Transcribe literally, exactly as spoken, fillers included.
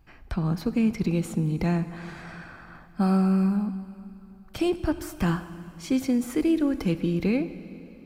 더 소개해 드리겠습니다. 어, K-팝 스타 시즌 쓰리로 데뷔를